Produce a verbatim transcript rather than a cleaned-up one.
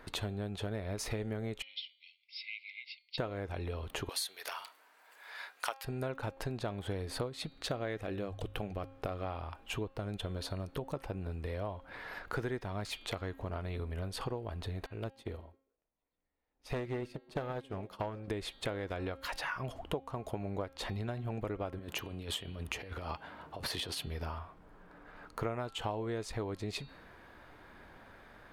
이천 년 전에 세 명의 십자가에 달려 죽었습니다. 같은 날 같은 장소에서 십자가에 달려 고통받다가 죽었다는 점에서는 똑같았는데요. 그들이 당한 십자가의 고난의 의미는 서로 완전히 달랐지요. 세 개의 십자가 중 가운데 십자가에 달려 가장 혹독한 고문과 잔인한 형벌을 받으며 죽은 예수님은 죄가 없으셨습니다. 그러나 좌우에 세워진 십